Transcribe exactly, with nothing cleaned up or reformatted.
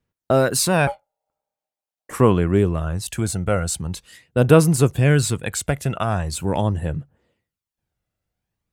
Uh, sir. Crowley realized, to his embarrassment, that dozens of pairs of expectant eyes were on him.